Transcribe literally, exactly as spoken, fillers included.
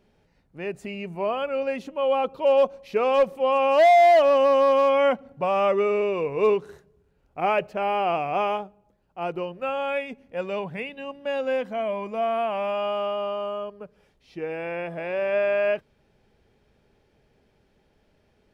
V'tivanu l'shmoa kol shofar Baruch Atah Adonai Eloheinu melech haolam Shech